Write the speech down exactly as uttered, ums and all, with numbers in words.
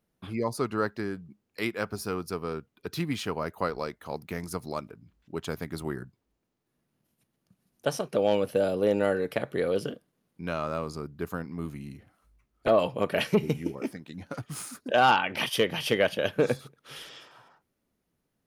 He also directed eight episodes of a, a T V show I quite like called Gangs of London, which I think is weird. That's not the one with uh, Leonardo DiCaprio, is it? No, that was a different movie. Oh, okay. You are thinking of. Ah, gotcha, gotcha, gotcha.